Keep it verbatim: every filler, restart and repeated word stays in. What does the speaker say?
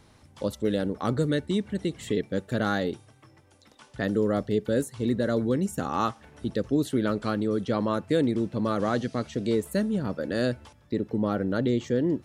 ඔස්ට්‍රේලියානු අගමැති ප්‍රතික්ෂේප කරයි. පැන්ඩෝරා පේපර්ස් හෙළිදරව් නිසා හිටපු ශ්‍රී ලංකා නියෝජ්‍ය අමාත්‍ය නිරූපමා රාජපක්ෂගේ සැමියා වන තිරුකුමාර නඩේෂන්